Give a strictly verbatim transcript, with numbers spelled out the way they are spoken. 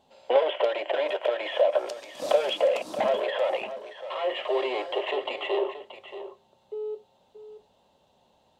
Lows thirty-three to thirty-seven. Thursday, partly sunny. Highs forty-eight to fifty-two.